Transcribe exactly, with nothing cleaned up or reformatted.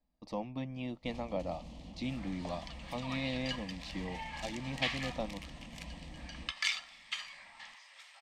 存分に受けながら、人類は繁栄への道を歩み始めたの